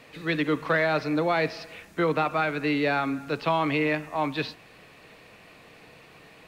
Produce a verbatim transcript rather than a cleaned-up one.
Really good crowds, and the way it's built up over the um, the time here, I'm just